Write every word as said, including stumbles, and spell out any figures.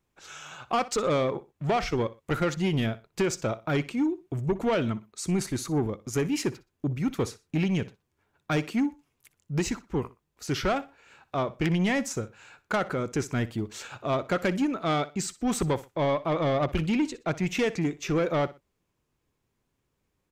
От э, вашего прохождения теста ай кью в буквальном смысле слова зависит, убьют вас или нет. ай кью до сих пор в США э, применяется как э, тест на ай кью, э, как один э, из способов э, э, определить, отвечает ли человек... Э,